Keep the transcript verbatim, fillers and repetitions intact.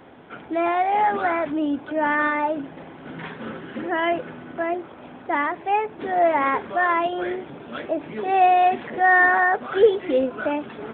Let her let me try. Right, right, stop it, good at flying. It's sick of pieces.